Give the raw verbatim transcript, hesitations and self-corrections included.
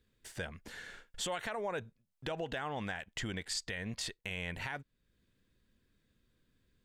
them. So I kind of want to double down on that to an extent and have